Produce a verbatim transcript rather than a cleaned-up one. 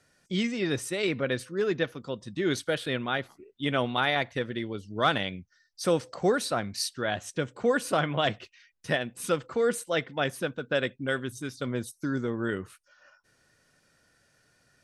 easy to say, but it's really difficult to do, especially in my, you know, my activity was running. So of course I'm stressed. Of course I'm like tense. Of course, like my sympathetic nervous system is through the roof.